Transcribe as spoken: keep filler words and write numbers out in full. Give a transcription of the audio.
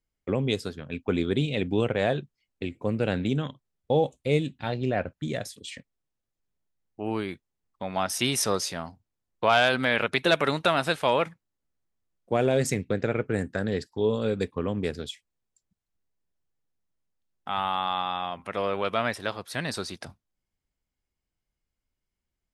Colombia, socio. ¿El colibrí, el búho real, el cóndor andino o el águila arpía, socio? Uy, ¿cómo así, socio? ¿Cuál? ¿Me repite la pregunta? ¿Me hace el favor? ¿Cuál ave se encuentra representada en el escudo de, de Colombia, socio? Ah, pero devuélvame a decir las opciones, socito.